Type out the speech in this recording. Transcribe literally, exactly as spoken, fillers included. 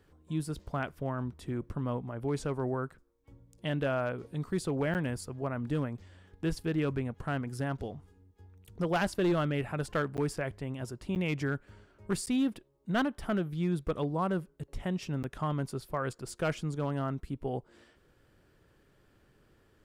use this platform to promote my voiceover work and uh, increase awareness of what I'm doing. This video being a prime example. The last video I made, how to start voice acting as a teenager, received not a ton of views, but a lot of attention in the comments as far as discussions going on, people